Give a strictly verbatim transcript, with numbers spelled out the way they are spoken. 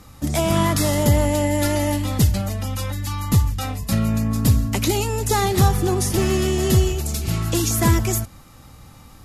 Erde erklingt ein Hoffnungslied. Ich sag es